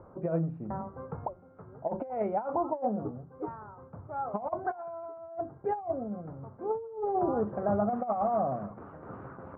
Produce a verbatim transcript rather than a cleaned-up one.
변신. 오케이, 야구공. 홈런 뿅. 우, 잘 날아간다.